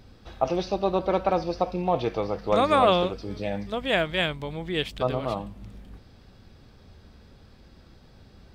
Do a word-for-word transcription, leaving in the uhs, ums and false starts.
A to wiesz co, to dopiero teraz w ostatnim modzie to zaktualizowali, no, no, z tego co widziałem. No wiem, wiem, bo mówiłeś wtedy no, no, no. właśnie.